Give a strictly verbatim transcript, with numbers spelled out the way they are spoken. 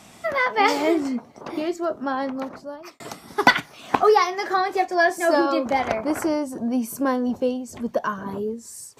Here's what mine looks like. Oh yeah, in the comments you have to let us know so, who did better. This is the smiley face with the eyes.